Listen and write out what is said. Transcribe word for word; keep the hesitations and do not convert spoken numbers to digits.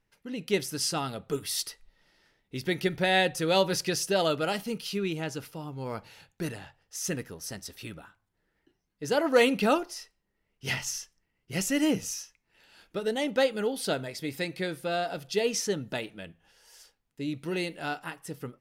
really gives the song a boost. He's been compared to Elvis Costello, but I think Huey has a far more bitter, cynical sense of humor. Is that a raincoat? Yes. Yes, it is. But the name Bateman also makes me think of, uh, of Jason Bateman, the brilliant uh, actor from